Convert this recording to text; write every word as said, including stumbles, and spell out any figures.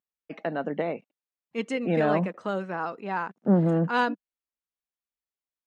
like another day. It didn't feel know? like a closeout. Yeah. Mm-hmm. Um,